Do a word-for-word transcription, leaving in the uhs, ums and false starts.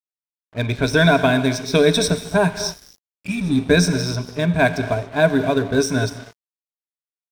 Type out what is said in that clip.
And because they're not buying things, so it just affects E V business is impacted by every other business.